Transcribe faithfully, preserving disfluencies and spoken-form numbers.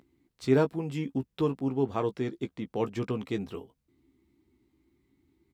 চেরাপুঞ্জি উত্তর পূর্ব ভারতের একটি পর্যটন কেন্দ্র।